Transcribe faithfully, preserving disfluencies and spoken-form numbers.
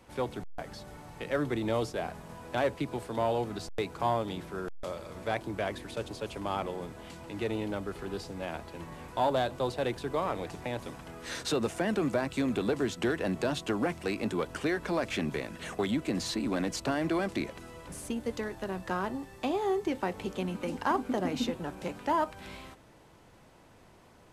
filter bags. Everybody knows that. And I have people from all over the state calling me for uh, vacuum bags for such and such a model and, and getting a number for this and that. And all that, those headaches are gone with the Phantom. So the Phantom vacuum delivers dirt and dust directly into a clear collection bin where you can see when it's time to empty it. See the dirt that I've gotten, and if I pick anything up that I shouldn't have picked up,